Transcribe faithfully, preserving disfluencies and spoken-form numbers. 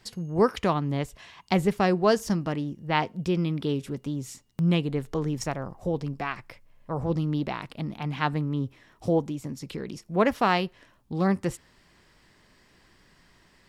worked on this as if I was somebody that didn't engage with these negative beliefs that are holding back or holding me back and, and having me hold these insecurities? What if I learned this?